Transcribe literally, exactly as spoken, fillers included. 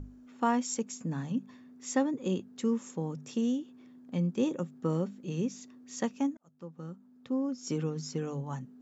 five six nine seven eight two four T and date of birth is second October two thousand one.